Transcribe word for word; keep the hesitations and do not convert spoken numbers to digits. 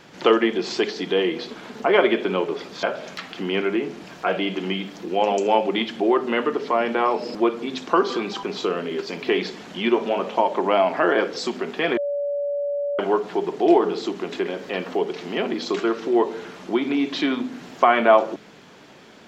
thirty to sixty days. I got to get to know the staff, community. I need to meet one-on-one with each board member to find out what each person's concern is, in case you don't want to talk around her as the superintendent. I work for the board, the superintendent, and for the community. So therefore, we need to find out